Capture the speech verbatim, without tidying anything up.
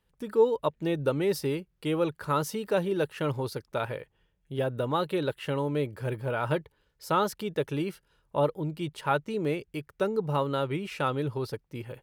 व्यक्ति को अपने दमे से केवल खाँसी का ही लक्षण हो सकता है, या दमा के लक्षणों में घरघराहट, सांस की तकलीफ और उनकी छाती में एक तंग भावना भी शामिल हो सकती है।